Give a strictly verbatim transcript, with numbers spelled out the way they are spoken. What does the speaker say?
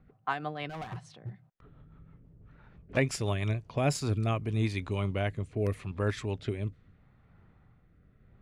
I'm Elena Laster. Thanks, Elena. Classes have not been easy going back and forth from virtual to in